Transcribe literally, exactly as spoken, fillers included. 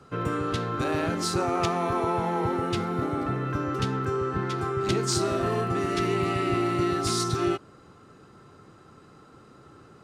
That's all. It's a